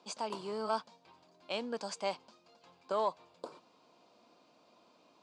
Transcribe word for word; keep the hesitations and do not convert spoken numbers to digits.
した理由は演舞としてどう？